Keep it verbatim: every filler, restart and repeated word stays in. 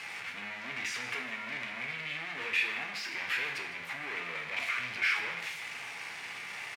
des centaines de milliers, des millions de références, et en fait, du coup, euh, avoir plus de choix.